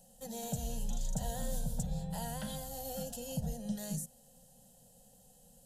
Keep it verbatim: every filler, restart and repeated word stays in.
I, I keep it nice.